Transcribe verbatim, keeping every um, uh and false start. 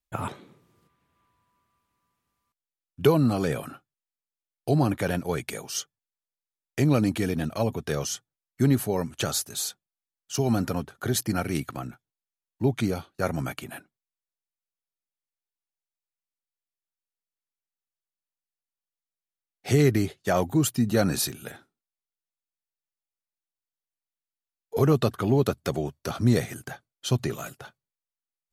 Ja. Donna Leon. Oman käden oikeus. Englanninkielinen alkuteos Uniform Justice. Suomentanut Kristiina Riikman. Lukija Jarmo Mäkinen. Heedi ja Augusti Janesille. Odotatko luotettavuutta miehiltä, sotilailta?